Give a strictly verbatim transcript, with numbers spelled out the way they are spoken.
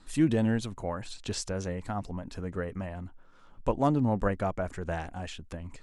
Few dinners, of course, just as a compliment to the great man. But London will break up after that, I should think.